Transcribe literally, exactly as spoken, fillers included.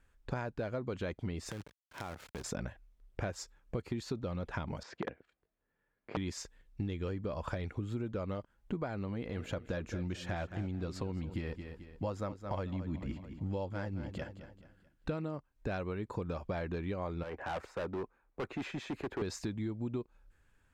تا حداقل با جک میسن حرف بزنن. پس با کریس و دانا تماس گرفت. کریس نگاهی به آخرین حضور دانا تو برنامه امشب در جنوب شرقی میندازه و میگه بازم عالی بودی، واقعا میگم. دانا درباره کلاهبرداری آنلاین حرف زد و با کشیشی که تو استودیو بود و